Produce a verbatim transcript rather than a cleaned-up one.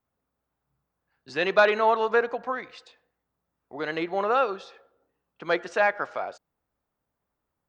Does anybody know a Levitical priest? We're going to need one of those to make the sacrifice.